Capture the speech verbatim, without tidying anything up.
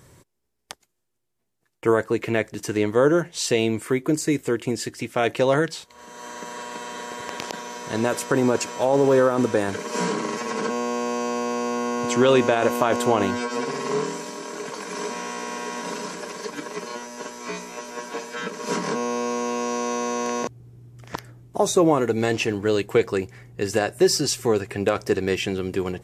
Directly connected to the inverter, same frequency, thirteen sixty-five kilohertz. And that's pretty much all the way around the band. It's really bad at five twenty. Also wanted to mention really quickly is that this is for the conducted emissions. I'm doing a